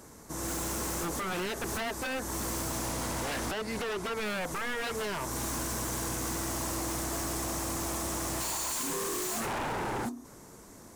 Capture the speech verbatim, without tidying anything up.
I'm trying to hit the presser. Benji's going to give it a burn right now.